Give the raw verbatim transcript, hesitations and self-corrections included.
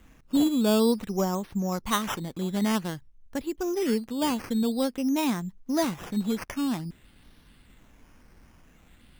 He loathed wealth more passionately than ever, but he believed less in the working man, less in his kind.